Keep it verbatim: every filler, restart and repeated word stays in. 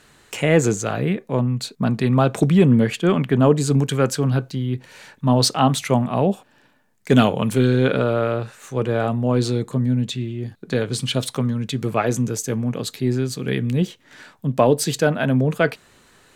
Käse sei und man den mal probieren möchte. Und genau diese Motivation hat die Maus Armstrong auch. Genau, und will äh, vor der Mäuse-Community, der Wissenschaftscommunity beweisen, dass der Mond aus Käse ist oder eben nicht. Und baut sich dann eine Mondrakete